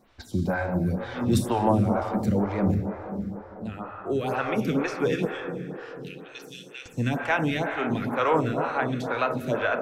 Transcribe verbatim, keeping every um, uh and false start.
السودان والصومال على فكرة واليمن. نعم، وأهميته بالنسبة لهم هناك كانوا ياكلوا المعكرونة، هاي من الشغلات اللي فاجأتني.